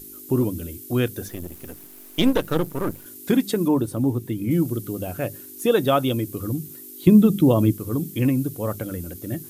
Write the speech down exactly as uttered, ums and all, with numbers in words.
புருவங்களை உயர்த்த செய்திருக்கிறது. இந்த கருப்பொருள் திருச்செங்கோடு சமூகத்தை இழிவுபடுத்துவதாக சில ஜாதி அமைப்புகளும் இந்துத்துவ அமைப்புகளும் இணைந்து போராட்டங்களை நடத்தின.